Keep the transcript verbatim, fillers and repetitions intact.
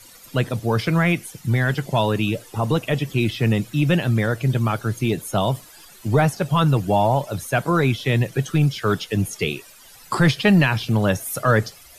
like abortion rights, marriage equality, public education, and even American democracy itself rest upon the wall of separation between church and state. Christian nationalists are